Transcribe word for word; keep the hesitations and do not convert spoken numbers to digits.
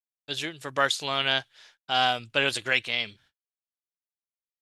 I was rooting for Barcelona, um, but it was a great game.